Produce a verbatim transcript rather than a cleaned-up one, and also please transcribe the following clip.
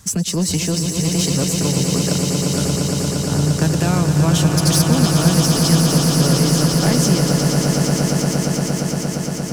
Началось еще с две тысячи двадцать второго года, когда в вашу мастерскую набрали студентов из Абхазии.